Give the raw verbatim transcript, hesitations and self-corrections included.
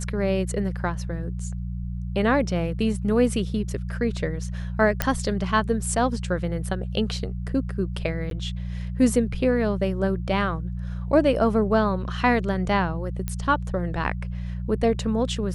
masquerades in the crossroads. In our day, these noisy heaps of creatures are accustomed to have themselves driven in some ancient cuckoo carriage, whose imperial they load down, or they overwhelm hired landau with its top thrown back, with their tumultuous